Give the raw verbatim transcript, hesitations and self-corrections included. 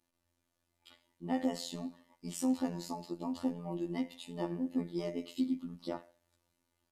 Natation, il s'entraîne au centre d'entraînement de Neptune à Montpellier avec Philippe Lucas.